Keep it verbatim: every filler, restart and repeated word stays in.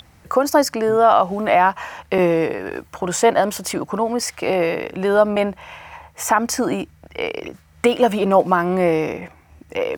kunstnerisk leder, og hun er øh, producent, administrativ, økonomisk øh, leder, men samtidig øh, deler vi enormt mange øh,